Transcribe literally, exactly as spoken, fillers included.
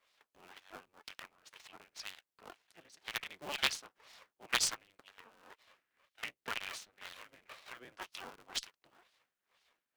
lähdetään matkamaan sitä Florensaan katselisikin niin kuin omissa, omissa niin kuin, Twitterissä niin hyvin, hyvin tota, arvostettu